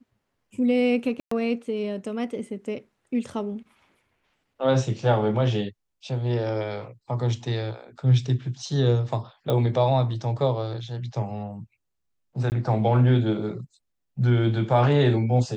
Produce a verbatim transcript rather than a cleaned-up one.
Poulet, cacahuètes et euh, tomates et c'était ultra bon. Ouais, c'est clair. Ouais, moi, j'ai, j'avais, euh, enfin, quand j'étais, euh, quand j'étais plus petit, euh, enfin, là où mes parents habitent encore, euh, j'habite en, ils habitent en banlieue de, de, de Paris. Et donc, bon, c'est